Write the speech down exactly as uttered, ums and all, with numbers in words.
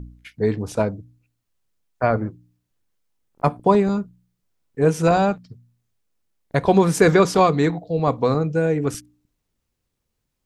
mesmo, sabe? Sabe? Apoiando. Exato. É como você vê o seu amigo com uma banda e você